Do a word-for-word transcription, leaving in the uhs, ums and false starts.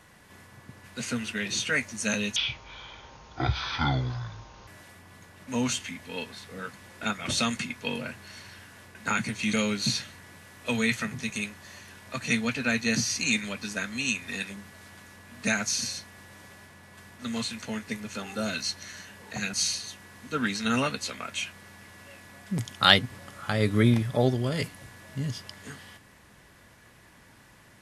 the film's greatest strength is that it's a film. Most people, or I don't know, some people, uh, not confused, goes away from thinking, okay, what did I just see and what does that mean? And that's the most important thing the film does. And it's the reason I love it so much. I I agree all the way. Yes. Yeah.